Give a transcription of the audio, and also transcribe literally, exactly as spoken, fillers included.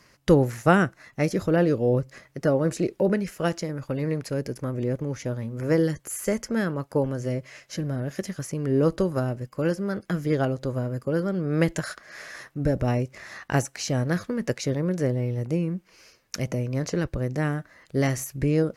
טובה, הייתי יכולה לראות את ההורים שלי או בנפרד שהם יכולים למצוא את עצמם ולהיות מאושרים, ולצאת מהמקום הזה של מערכת יחסים לא טובה, וכל הזמן אווירה לא טובה, וכל הזמן מתח בבית. אז כשאנחנו מתקשרים את זה לילדים, את העניין של הפרידה, להסביר